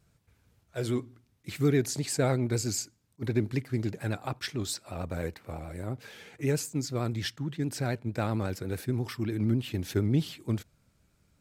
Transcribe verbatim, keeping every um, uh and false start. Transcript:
Also ich würde jetzt nicht sagen, dass es unter dem Blickwinkel einer Abschlussarbeit war. Ja. Erstens waren die Studienzeiten damals an der Filmhochschule in München für mich und